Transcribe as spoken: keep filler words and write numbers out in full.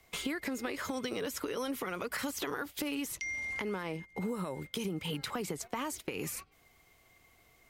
Here comes my holding in a squeal in front of a customer face. And my, whoa, getting paid twice as fast face.